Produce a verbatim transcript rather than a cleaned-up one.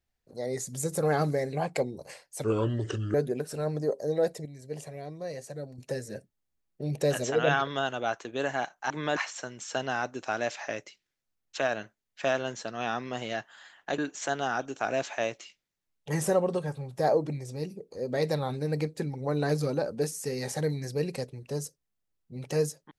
يعني بالذات ثانويه عامه، يعني الواحد كان ثانويه عامة كان. الواحد يقول لك ثانويه عامه دي، انا دلوقتي بالنسبه لي ثانويه عامه هي سنه ممتازه، ممتازه بعيدا ثانوية عامة أنا بعتبرها أجمل أحسن سنة عدت عليا في حياتي. فعلا فعلا ثانوية عامة هي أجمل سنة عدت عليا في حياتي. هي سنه برضو كانت ممتعه قوي بالنسبه لي، بعيدا عن ان انا جبت المجموع اللي عايزه ولا لا، بس هي سنه بالنسبه لي كانت ممتازه، ممتازه.